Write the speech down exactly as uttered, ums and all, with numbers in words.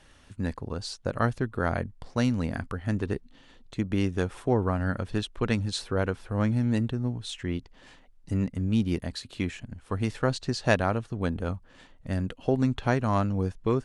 of Nicholas that Arthur Gride plainly apprehended it to be the forerunner of his putting his threat of throwing him into the street in immediate execution, for he thrust his head out of the window, and, holding tight on with both